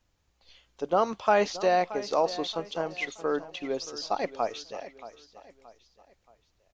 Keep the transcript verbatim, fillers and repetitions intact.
The NumPy stack is also sometimes referred to as the SciPy stack.